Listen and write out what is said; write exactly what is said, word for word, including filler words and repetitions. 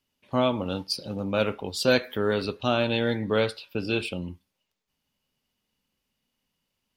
prominence in the medical sector as a pioneering breast physician.